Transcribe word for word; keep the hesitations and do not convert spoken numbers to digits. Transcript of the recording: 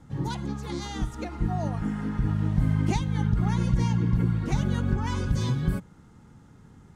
What did you ask him for? Can you praise him? Can you praise him?